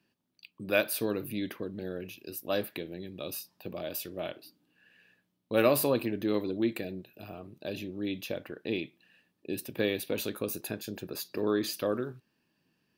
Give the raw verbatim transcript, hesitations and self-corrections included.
That sort of view toward marriage is life-giving, and thus Tobias survives. What I'd also like you to do over the weekend, um, as you read chapter eight, is to pay especially close attention to the story starter.